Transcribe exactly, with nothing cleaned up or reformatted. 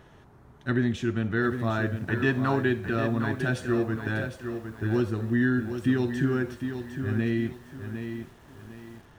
everything should have been verified. Been verified. I did noted uh, I did when noted, I test drove it that there was a weird feel to it, and they. And they